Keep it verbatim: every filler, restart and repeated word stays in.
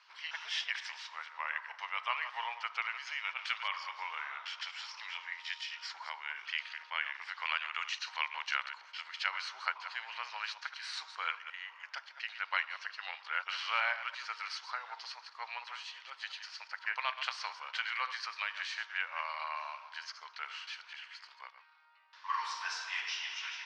Jej też nie chcą słuchać bajek opowiadanych, wolą te telewizyjne. Czym bardzo boleję. Życzę wszystkim, żeby ich dzieci słuchały pięknych bajek w wykonaniu rodziców albo dziadków. Żeby chciały słuchać. Tutaj można znaleźć takie super i, i takie piękne bajki, a takie mądre, że rodzice też słuchają, bo to są tylko mądrości dla dzieci. To są takie ponadczasowe. Czyli rodzic znajdzie siebie, a dziecko też się cieszy z tym. Mróz bezpiecznie